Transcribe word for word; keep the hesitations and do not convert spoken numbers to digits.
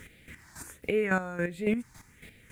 Et euh, j'ai eu